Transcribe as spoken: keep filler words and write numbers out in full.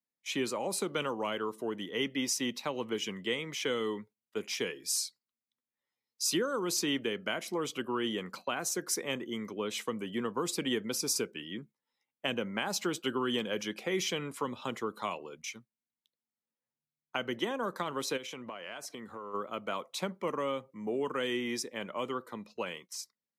She has also been a writer for the A B C television game show The Chase. Sierra received a bachelor's degree in classics and English from the University of Mississippi and a master's degree in education from Hunter College. I began our conversation by asking her about tempora, mores, and other complaints,